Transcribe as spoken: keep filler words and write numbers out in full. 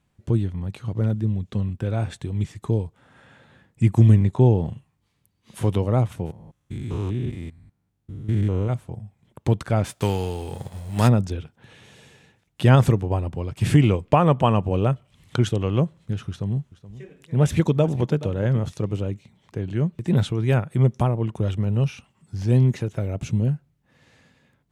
απόγευμα και έχω απέναντι μου τον τεράστιο, μυθικό, οικουμενικό φωτογράφο, podcast manager και άνθρωπο πάνω απ' όλα και φίλο πάνω πάνω απ' όλα, Χρήστο Λόλο. Γεια σου Χρήστο μου. Είμαστε πιο κοντά από ποτέ τώρα ε, με αυτό το τραπεζάκι. Τέλειο. Γιατί να σου πω, είμαι πάρα πολύ κουρασμένος. Δεν ήξερα τι θα γράψουμε.